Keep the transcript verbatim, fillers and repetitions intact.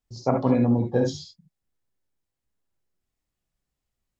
Se está poniendo muy tenso.